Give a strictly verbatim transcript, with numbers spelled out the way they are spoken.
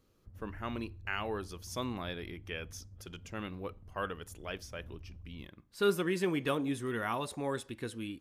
from how many hours of sunlight it gets to determine what part of its life cycle it should be in. So is the reason we don't use Ruder Alice more is because we